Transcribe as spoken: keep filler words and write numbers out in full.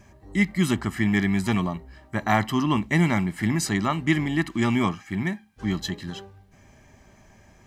İlk yüz akı filmlerimizden olan ve Ertuğrul'un en önemli filmi sayılan Bir Millet Uyanıyor filmi bu yıl çekilir.